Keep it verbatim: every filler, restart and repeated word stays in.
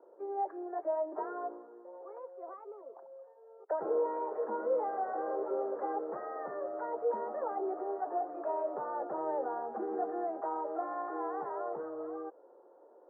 我也喜欢你。